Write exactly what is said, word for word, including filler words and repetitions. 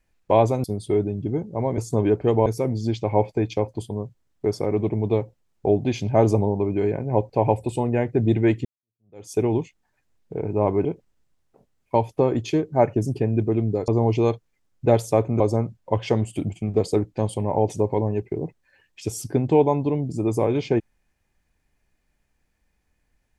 Bazen senin söylediğin gibi ama mesela sınavı yapıyor. Bazen bizde işte hafta içi hafta sonu vesaire durumu da olduğu için her zaman olabiliyor yani. Hatta hafta sonu genellikle bir ve iki dersleri olur. Ee, daha böyle. Hafta içi herkesin kendi bölüm dersi. Bazen hocalar ders saatinde bazen akşamüstü bütün dersler bittikten sonra altıda falan yapıyorlar. İşte sıkıntı olan durum bizde de sadece şey